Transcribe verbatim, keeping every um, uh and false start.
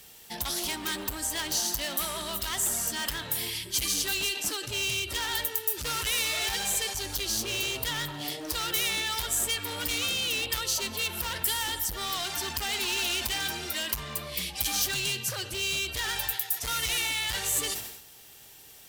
آخه من گذشته و بس سرم چشای تو دیدن داری عکس تو کشیدن داری آسمونی ناشکی فقط با تو پریدن داری چشای تو دیدن داری عکس